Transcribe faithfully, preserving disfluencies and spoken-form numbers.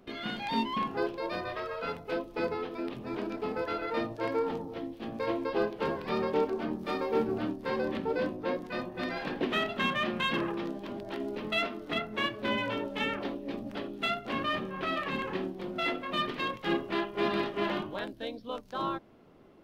When things look dark